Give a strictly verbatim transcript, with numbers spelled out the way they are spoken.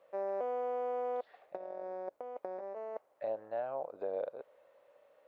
And now the